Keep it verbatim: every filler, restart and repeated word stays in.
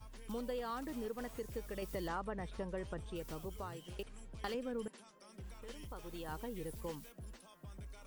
முந்தைய ஆண்டு நிறுவனத்திற்கு கிடைத்த லாப நஷ்டங்கள் பற்றிய பகுப்பாய்வே தலைவருடன் பெரும் பகுதியாக இருக்கும்.